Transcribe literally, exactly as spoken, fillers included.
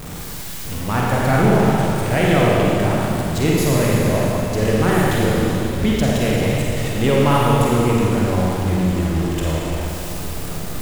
Matakaruha Raila Odinga, James Orengo, Jeremiah Kioni, Peter Kenneth, nĩo mahotire gĩthurano nĩ William Ruto.